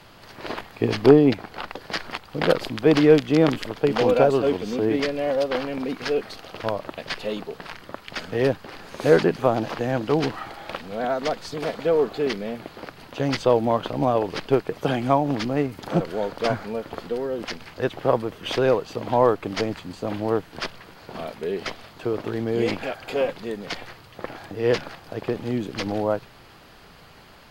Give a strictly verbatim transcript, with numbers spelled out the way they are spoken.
Could be. We got some video gems for people in Taylorsville to see. Would be in there other than them meat hooks? What? That table. Yeah, there did find that damn door. Well, I'd like to see that door too, man. Chainsaw marks. I'm liable to took that thing home with me. I'd have walked off and left the door open. It's probably for sale at some horror convention somewhere. Might be. Two or three million. Yeah, it got cut, didn't it? Yeah, they couldn't use it no more.